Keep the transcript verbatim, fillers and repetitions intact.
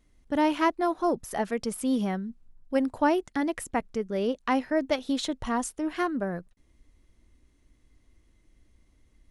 But I had no hopes ever to see him, when quite unexpectedly I heard that he should pass through Hamburg.